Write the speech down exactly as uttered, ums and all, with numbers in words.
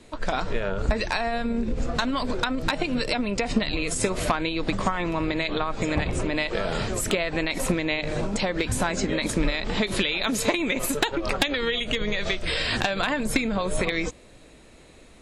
Yeah. I, um, I'm not. I'm, I think. That, I mean, definitely, it's still funny. You'll be crying one minute, laughing the next minute, yeah. scared the next minute, terribly excited the next minute. Hopefully, I'm saying this. I'm kind of really giving it a big. Um, I haven't seen the whole series.